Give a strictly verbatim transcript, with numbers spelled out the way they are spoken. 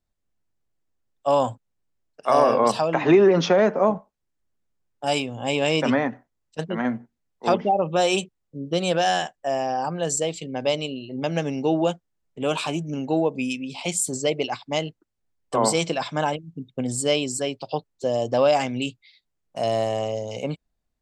اه. اه آه، اه بتحاول. تحليل الانشاءات اه. ايوه ايوه، هي دي. تمام. فانت تمام. تحاول قول. تعرف بقى ايه الدنيا بقى آه عامله ازاي في المباني، المبنى من جوه، اللي هو الحديد من جوه بي- بيحس ازاي بالاحمال. توزيعة اه. الأحمال عليه ممكن تكون إزاي إزاي تحط آه، دواعم ليه، آه،